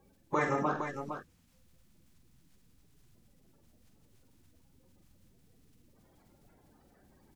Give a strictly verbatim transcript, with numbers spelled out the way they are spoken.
Bueno, ma- bueno, ma-